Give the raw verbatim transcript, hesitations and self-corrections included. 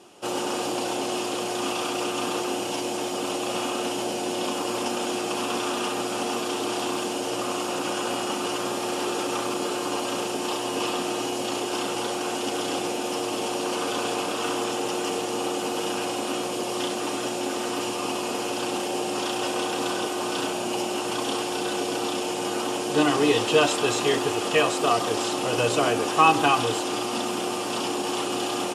I'm going to readjust this here because the tailstock is, or the sorry, the compound is